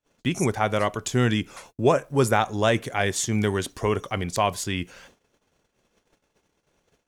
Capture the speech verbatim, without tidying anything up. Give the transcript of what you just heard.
speaking with had that opportunity. What was that like? I assume there was protocol. I mean, it's obviously